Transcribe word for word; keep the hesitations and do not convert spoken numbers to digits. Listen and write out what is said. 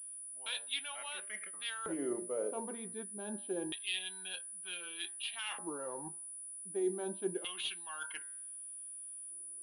Well, but you know what? There, you, but somebody did mention in the chat room, they mentioned Ocean Market.